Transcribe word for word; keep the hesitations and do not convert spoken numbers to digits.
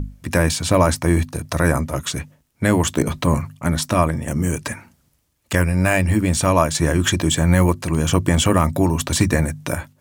pitäessä salaista yhteyttä rajan taakse neuvostojohtoon aina Stalinia myöten. Käyden näin hyvin salaisia yksityisiä neuvotteluja sopien sodan kulusta siten, että